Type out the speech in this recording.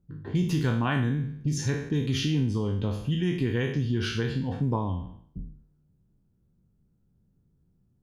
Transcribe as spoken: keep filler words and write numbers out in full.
Kritiker meinen, dies hätte geschehen sollen, da viele Geräte hier Schwächen offenbaren.